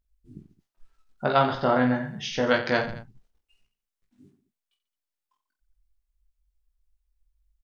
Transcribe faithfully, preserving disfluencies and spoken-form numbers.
الآن اختارنا الشبكة.